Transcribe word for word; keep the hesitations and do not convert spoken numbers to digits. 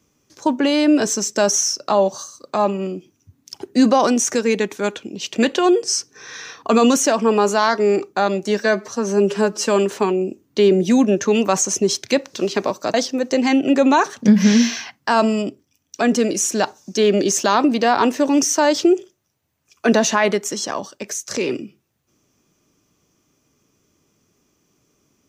Problem? Ist es, dass auch ähm, über uns geredet wird und nicht mit uns? Und man muss ja auch nochmal sagen, ähm, die Repräsentation von dem Judentum, was es nicht gibt, und ich habe auch gerade mit den Händen gemacht, mhm. ähm, und dem, Isla- dem Islam, wieder Anführungszeichen, unterscheidet sich ja auch extrem.